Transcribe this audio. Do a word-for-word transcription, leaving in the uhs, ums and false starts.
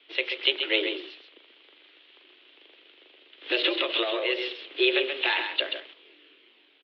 sixty degrees. The superflow is even faster.